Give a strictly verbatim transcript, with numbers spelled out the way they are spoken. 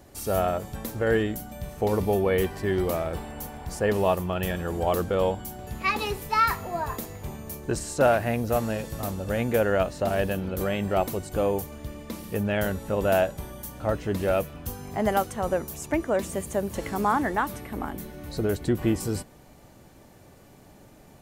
It's a very affordable way to uh, save a lot of money on your water bill. How does that work? This uh, hangs on the, on the rain gutter outside, and the rain droplets go in there and fill that cartridge up. And then I'll tell the sprinkler system to come on or not to come on. So there's two pieces.